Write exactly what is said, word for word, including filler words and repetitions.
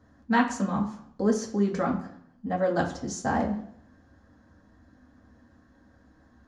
Maximov, blissfully drunk, never left his side.